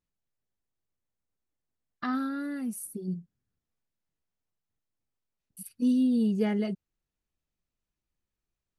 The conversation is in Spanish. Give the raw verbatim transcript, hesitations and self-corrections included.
Ay, sí. Sí, ya la,